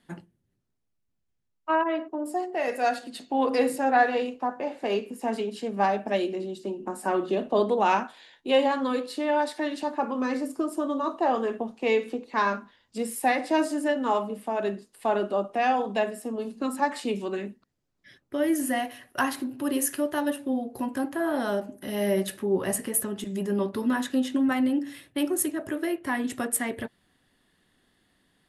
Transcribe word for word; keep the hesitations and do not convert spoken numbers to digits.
Ai, com certeza. Eu acho que, tipo, esse horário aí tá perfeito. Se a gente vai pra ilha, a gente tem que passar o dia todo lá. E aí, à noite, eu acho que a gente acaba mais descansando no hotel, né? Porque ficar de sete às dezenove fora, de- fora do hotel deve ser muito cansativo, né? Pois é, acho que por isso que eu tava, tipo, com tanta, é, tipo, essa questão de vida noturna, acho que a gente não vai nem, nem conseguir aproveitar. A gente pode sair pra